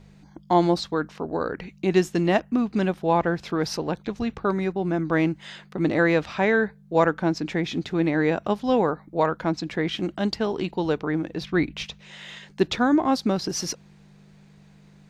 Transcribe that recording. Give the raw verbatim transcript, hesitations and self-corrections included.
almost word for word. It is the net movement of water through a selectively permeable membrane from an area of higher water concentration to an area of lower water concentration until equilibrium is reached. The term osmosis is